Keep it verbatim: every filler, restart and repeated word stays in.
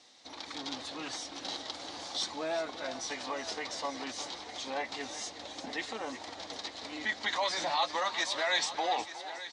And this square and six by six on this track is different. Because it's hard work, it's very small.